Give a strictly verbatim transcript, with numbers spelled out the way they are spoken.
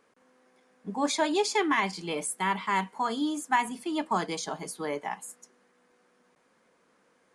گشایش مجلس در هر پاییز وظیفهی پادشاه سوئد است.